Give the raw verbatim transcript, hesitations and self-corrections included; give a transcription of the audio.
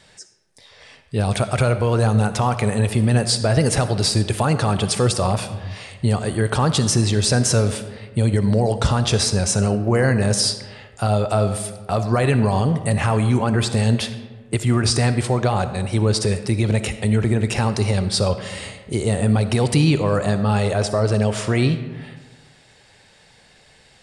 Yeah, I'll try, I'll try to boil down that talk in, in a few minutes, but I think it's helpful just to define conscience first off. You know, your conscience is your sense of, you know, your moral consciousness and awareness of, of, of right and wrong, and how you understand if you were to stand before God and he was to, to give an account, and you were to give an account to him. So am I guilty, or am I, as far as I know, free?